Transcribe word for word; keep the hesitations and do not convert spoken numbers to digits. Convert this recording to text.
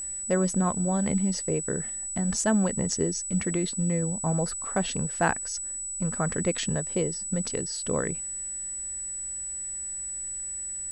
There was not one in his favor, and some witnesses introduced new, almost crushing facts in contradiction of his, Mitya's, story.